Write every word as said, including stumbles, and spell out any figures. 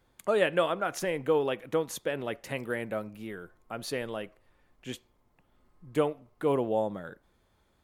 Oh yeah, no, I'm not saying go like don't spend like ten grand on gear. I'm saying like just don't go to Walmart.